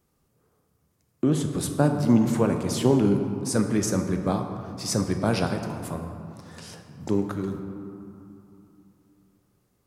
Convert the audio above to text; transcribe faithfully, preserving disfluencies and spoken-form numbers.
Eux ne se posent pas dix mille fois la question de « ça me plaît, ça me plaît pas, si ça me plaît pas, j'arrête ». Enfin, donc, euh,